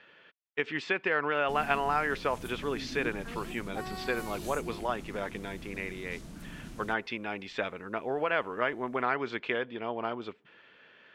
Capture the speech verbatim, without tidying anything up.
if you sit there and really allow, and allow yourself to just really sit in it for a few minutes and sit in like what it was like back in nineteen eighty-eight or nineteen ninety-seven or no, or whatever, right? When when I was a kid, you know, when I was a